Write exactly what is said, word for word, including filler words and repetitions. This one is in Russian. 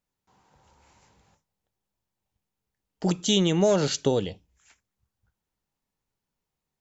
пути не можешь что ли